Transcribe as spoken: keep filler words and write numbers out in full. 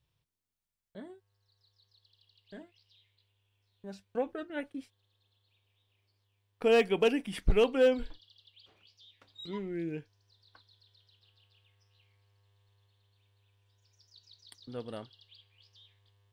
Hmm? Hmm? Masz problem jakiś? Kolego, masz jakiś problem? Dobra.